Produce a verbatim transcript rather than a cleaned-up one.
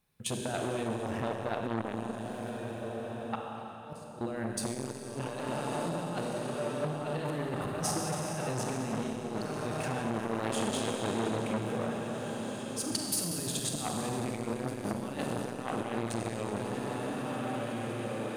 which in that way will help that one learn too. Every request like that is going to yield the kind of relationship that you're looking for. Sometimes somebody's just not ready to go there. They want it, but they're not ready to go.